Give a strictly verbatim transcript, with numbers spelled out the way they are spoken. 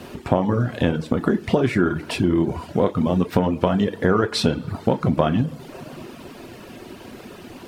Palmer, and it's my great pleasure to welcome on the phone Vanya Erickson. Welcome, Vanya.